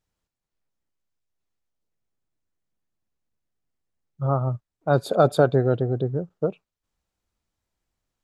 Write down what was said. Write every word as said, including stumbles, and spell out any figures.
हाँ हाँ। अच्छा अच्छा, ठीक है ठीक है ठीक है, फिर?